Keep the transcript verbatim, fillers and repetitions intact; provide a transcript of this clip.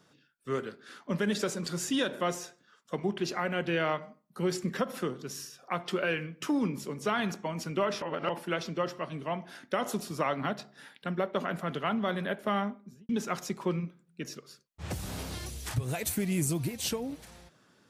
würde. Und wenn dich das interessiert, was vermutlich einer der größten Köpfe des aktuellen Tuns und Seins bei uns in Deutschland, aber auch vielleicht im deutschsprachigen Raum dazu zu sagen hat, dann bleibt doch einfach dran, weil in etwa sieben bis acht Sekunden geht's los. Bereit für die So geht's Show?